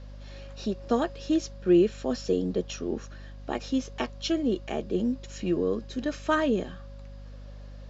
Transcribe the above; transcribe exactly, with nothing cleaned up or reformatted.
He thought he's brave for saying the truth, but he's actually adding fuel to the fire.